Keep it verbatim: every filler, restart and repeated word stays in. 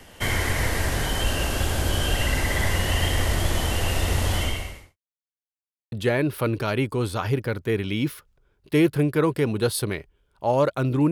جین فنکاری کو ظاہر کرتے ریلیف، تیرتھنکروں کے مجسمے اور اندرونی